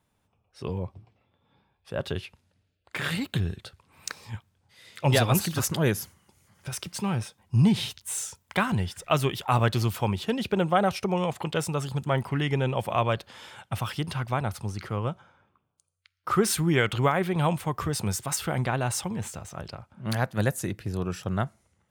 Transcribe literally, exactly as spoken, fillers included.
So. Fertig. Geregelt. Und ja, sonst, was gibt es Neues? Was gibt's Neues? Nichts. Gar nichts. Also ich arbeite so vor mich hin. Ich bin in Weihnachtsstimmung aufgrund dessen, dass ich mit meinen Kolleginnen auf Arbeit einfach jeden Tag Weihnachtsmusik höre. Chris Rea, Driving Home for Christmas. Was für ein geiler Song ist das, Alter. Hatten wir letzte Episode schon, ne?